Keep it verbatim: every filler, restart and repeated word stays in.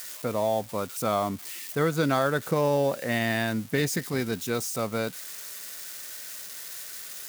at all, but um, there was an article, and basically the gist of it